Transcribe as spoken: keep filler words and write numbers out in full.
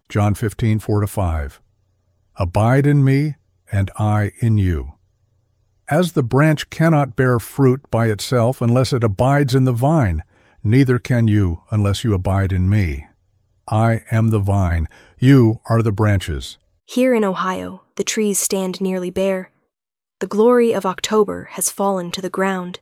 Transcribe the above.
John fifteen, four to five. Abide in me, and I in you. As the branch cannot bear fruit by itself unless it abides in the vine, neither can you unless you abide in me. I am the vine, you are the branches. Here in Ohio, the trees stand nearly bare. The glory of October has fallen to the ground.